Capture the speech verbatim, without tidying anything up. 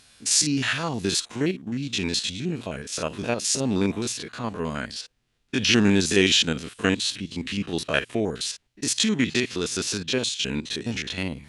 see how this great region is to unify itself without some linguistic compromise. The Germanization of the French-speaking peoples by force is too ridiculous a suggestion to entertain.